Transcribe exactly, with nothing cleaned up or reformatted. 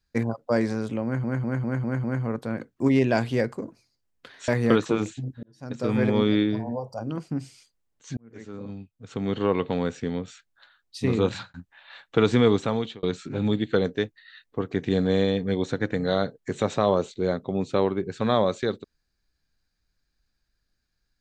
Esa paisa es lo mejor, mejor, mejor, mejor, mejor también. Uy, el ajiaco. El Pero ajiaco eso es, en eso Santa es Fe, en muy, Bogotá, ¿no? Muy eso, rico. eso es muy rolo, como decimos Sí, nosotros. Pero sí me gusta mucho, es, es muy diferente porque tiene, me gusta que tenga estas habas, le dan como un sabor, de, son habas, ¿cierto?